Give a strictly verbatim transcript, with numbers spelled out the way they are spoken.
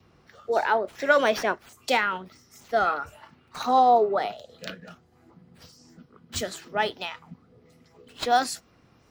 or I will throw myself down the hallway. Just right now. Just